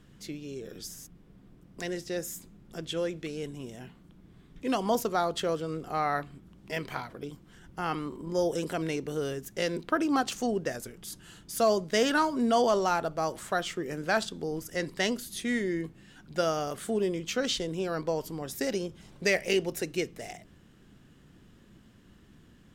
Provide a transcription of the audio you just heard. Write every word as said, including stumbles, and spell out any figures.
two years. And it's just a joy being here. You know, most of our children are in poverty, um, low-income neighborhoods, and pretty much food deserts. So they don't know a lot about fresh fruit and vegetables, and thanks to the food and nutrition here in Baltimore City, they're able to get that.